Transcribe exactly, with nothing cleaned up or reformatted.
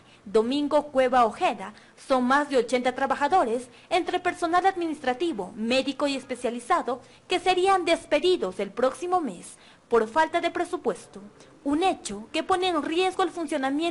Domingo Cueva Ojeda. Son más de ochenta trabajadores, entre personal administrativo, médico y especializado, que serían despedidos el próximo mes por falta de presupuesto. Un hecho que pone en riesgo el funcionamiento